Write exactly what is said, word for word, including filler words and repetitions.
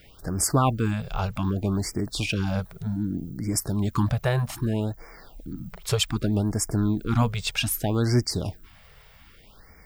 jestem słaby, albo mogę myśleć, że jestem niekompetentny, coś potem będę z tym robić przez całe życie.